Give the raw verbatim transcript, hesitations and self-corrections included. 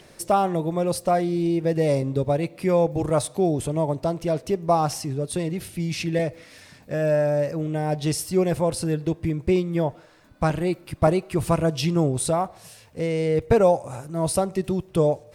Quest'anno, come lo stai vedendo, parecchio burrascoso, no? Con tanti alti e bassi, situazione difficile, eh, una gestione forse del doppio impegno parecchio, parecchio farraginosa, eh, però nonostante tutto